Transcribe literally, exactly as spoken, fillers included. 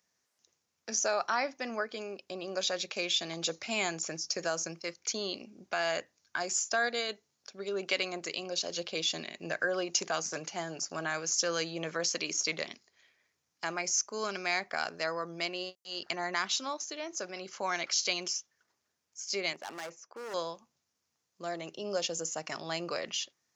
So I've been working in English education in Japan since two thousand fifteen, but I started really getting into English education in the early twenty tens when I was still a university student. At my school in America, there were many international students, so many foreign exchange students at my school learning English as a second language.